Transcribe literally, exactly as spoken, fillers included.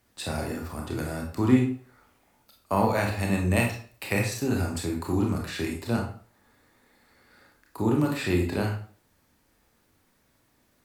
Acharya fra Jagannath Puri, og at han en nat kastede ham til Kurma Kshetra. Kurma Kshetra